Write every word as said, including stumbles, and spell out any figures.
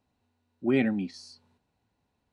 O Hermes